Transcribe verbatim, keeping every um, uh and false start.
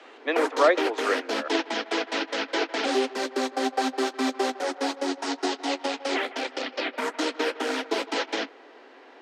Men with rifles are in there.